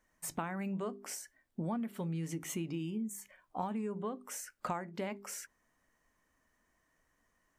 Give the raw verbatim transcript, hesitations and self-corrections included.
inspiring books, wonderful music C Ds, audiobooks, card decks,